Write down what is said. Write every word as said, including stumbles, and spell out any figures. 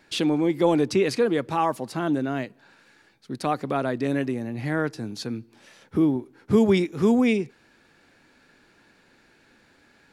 When we go into tea, it's going to be a powerful time tonight as we talk about identity and inheritance and who who we who we